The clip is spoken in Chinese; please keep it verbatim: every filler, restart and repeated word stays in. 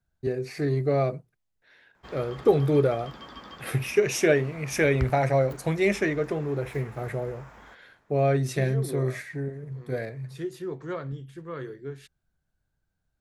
也是一个呃重度的摄摄影摄影发烧友，曾经是一个重度的摄影发烧友。我以其实前就我，是嗯，对。其实其实我不知道你知不知道有一个。